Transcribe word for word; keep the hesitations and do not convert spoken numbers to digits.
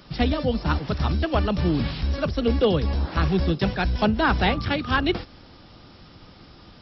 ชัยวงศาอุปถัมภ์จังหวัดลำพูนสนับสนุนโดยห้างหุ้นส่วนจำกัดฮอนด้าแสงชัยพาณิชย์